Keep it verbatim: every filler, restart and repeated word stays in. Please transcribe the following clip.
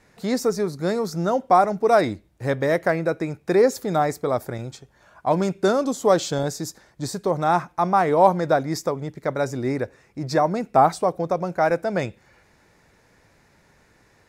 Conquistas e os ganhos não param por aí. Rebeca ainda tem três finais pela frente, aumentando suas chances de se tornar a maior medalhista olímpica brasileira e de aumentar sua conta bancária também.